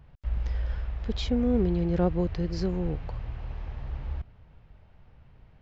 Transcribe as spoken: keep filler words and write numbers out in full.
почему у меня не работает звук